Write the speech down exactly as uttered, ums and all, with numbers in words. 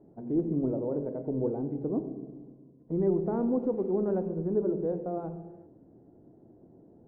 aquellos simuladores acá con volante y todo. Y me gustaba mucho porque, bueno, la sensación de velocidad estaba